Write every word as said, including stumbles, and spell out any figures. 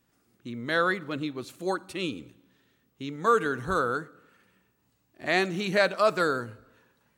He married when he was fourteen. He murdered her, and he had other